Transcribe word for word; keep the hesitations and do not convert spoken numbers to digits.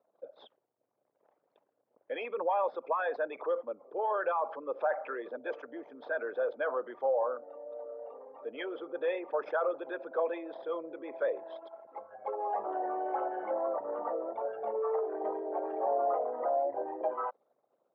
And even while supplies and equipment poured out from the factories and distribution centers as never before, the news of the day foreshadowed the difficulties soon to be faced.